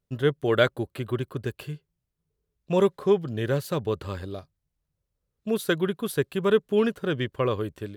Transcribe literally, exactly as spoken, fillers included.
ଓଭେନ୍‌ରେ ପୋଡ଼ା କୁକିଗୁଡ଼ିକୁ ଦେଖି ମୋର ଖୁବ୍ ନିରାଶା ବୋଧ ହେଲା। ମୁଁ ସେଗୁଡ଼ିକୁ ସେକିବାରେ ପୁଣିଥରେ ବିଫଳ ହୋଇଥିଲି।